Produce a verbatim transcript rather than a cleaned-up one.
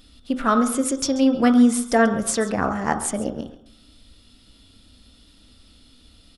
He promises it to me when he's done with Sir Galahad, said Amy.